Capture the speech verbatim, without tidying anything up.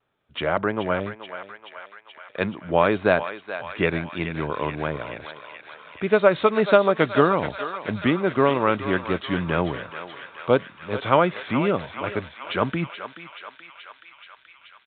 jabbering away. And why is that getting in your own way, I ask? Because I suddenly sound like a girl, and being a girl around here gets you nowhere. But it's how I feel, like a jumpy